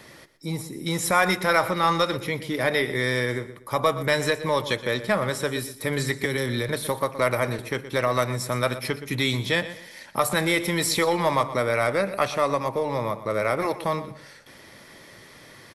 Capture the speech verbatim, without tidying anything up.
İns- İnsani tarafını anladım çünkü hani e, kaba bir benzetme olacak belki ama mesela biz temizlik görevlilerine sokaklarda hani çöpleri alan insanlara çöpçü deyince aslında niyetimiz şey olmamakla beraber aşağılamak olmamakla beraber o ton